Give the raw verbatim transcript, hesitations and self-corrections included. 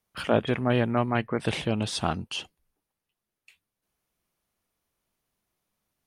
Chredir mai yno mae gweddillion y sant.